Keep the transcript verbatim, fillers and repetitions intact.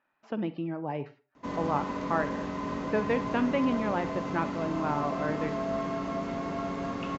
also making your life a lot harder. So if there's something in your life that's not going well, or there's